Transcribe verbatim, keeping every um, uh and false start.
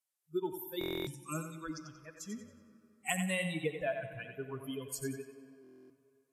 little feed is the only reason I kept you. And then you get that, okay, the reveal too that